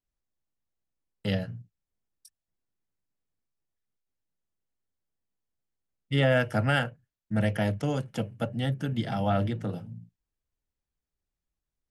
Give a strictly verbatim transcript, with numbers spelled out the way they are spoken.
Ya, iya karena mereka itu cepetnya itu di awal gitu loh.